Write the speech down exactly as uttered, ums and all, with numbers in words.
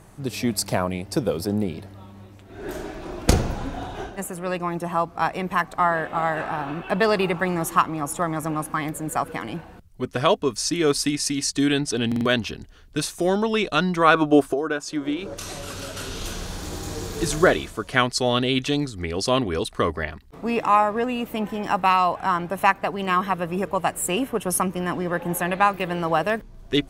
Deschutes County to those in need. This is really going to help uh, impact our, our um, ability to bring those hot meals to our Meals on Wheels clients in South County. With the help of C O C C students and a new engine, this formerly undrivable Ford S U V is ready for Council on Aging's Meals on Wheels program. We are really thinking about um, the fact that we now have a vehicle that's safe, which was something that we were concerned about given the weather. They